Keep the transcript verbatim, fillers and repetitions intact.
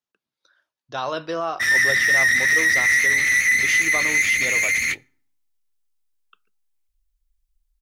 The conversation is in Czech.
Dále byla oblečena v modrou zástěru vyšívanou šněrovačku.